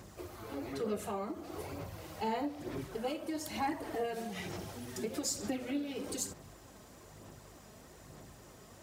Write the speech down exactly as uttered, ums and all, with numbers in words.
to the farm, and they just had, um, it was, they really just